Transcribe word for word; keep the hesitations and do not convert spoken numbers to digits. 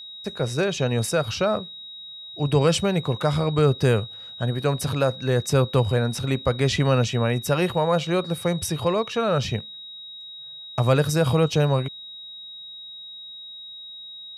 העסק הזה שאני עושה עכשיו, הוא דורש ממני כל כך הרבה יותר. אני פתאום צריך לייצר תוכן, אני צריך להיפגש עם אנשים, אני צריך ממש להיות לפעמים פסיכולוג של אנשים. אבל איך זה יכול להיות שאני מרגיש?